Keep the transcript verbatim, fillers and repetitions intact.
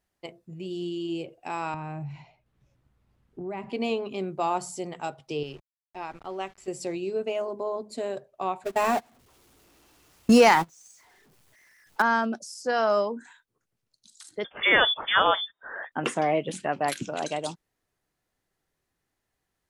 the uh, Reckoning in Boston update. Um, Alexis, are you available to offer that? Yes. Um, so, the, I'm sorry, I just got back, so like I don't.